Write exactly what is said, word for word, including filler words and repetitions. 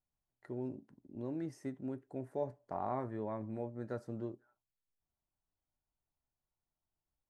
que eu não me sinto muito confortável, a movimentação do.